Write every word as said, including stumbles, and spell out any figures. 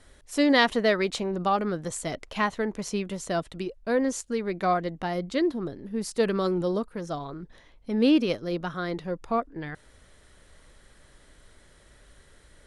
Soon after their reaching the bottom of the set, Catherine perceived herself to be earnestly regarded by a gentleman who stood among the lookers-on, immediately behind her partner.